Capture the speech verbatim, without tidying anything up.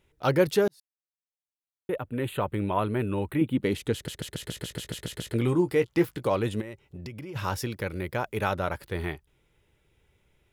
اگرچہ اپنے shopping mall میں نوکری کی پیشکش بنگلورو کے ٹفٹ کالج میں ڈگری حاصل کرنے کا ارادہ رکھتے ہیں۔